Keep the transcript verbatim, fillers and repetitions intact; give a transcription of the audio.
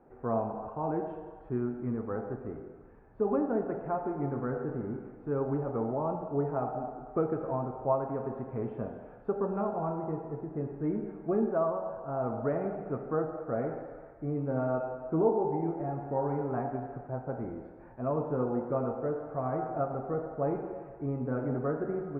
from college to university. So Windsor is a Catholic university, so we have a one, we have focused on the quality of education. So from now on, we can, as you can see, Windsor uh, ranked the first place in uh, global view and foreign language capacities. And also we got the first prize, uh, the first place in the universities